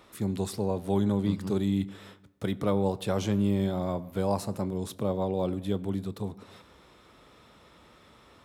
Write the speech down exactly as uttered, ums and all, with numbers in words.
film doslova vojnový, mm-hmm. ktorý pripravoval ťaženie a veľa sa tam rozprávalo a ľudia boli do toho